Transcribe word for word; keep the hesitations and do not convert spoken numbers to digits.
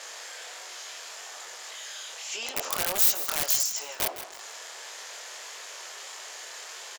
фильм в хорошем качестве